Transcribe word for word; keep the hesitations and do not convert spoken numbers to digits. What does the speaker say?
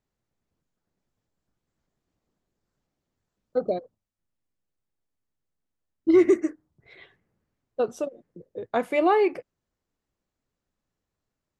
Okay. That's so. I feel like